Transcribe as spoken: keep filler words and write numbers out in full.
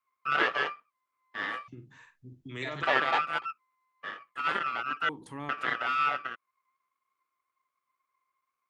मेरा तो थोड़ा